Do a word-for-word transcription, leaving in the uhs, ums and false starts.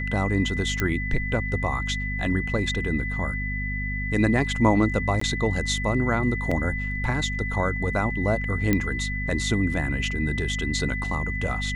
out into the street, picked up the box, and replaced it in the cart. In the next moment, the bicycle had spun round the corner, past the cart without let or hindrance, and soon vanished in the distance in a cloud of dust.